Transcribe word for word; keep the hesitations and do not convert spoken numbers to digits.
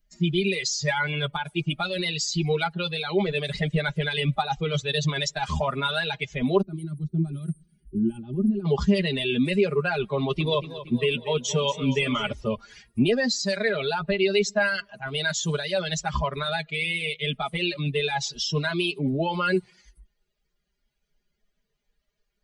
civiles han participado en el simulacro de la U M E de Emergencia Nacional en Palazuelos de Eresma en esta jornada en la que FEMUR también ha puesto en valor la labor de la mujer en el medio rural con motivo del ocho de marzo. Nieves Herrero, la periodista, también ha subrayado en esta jornada que el papel de las Tsunami Woman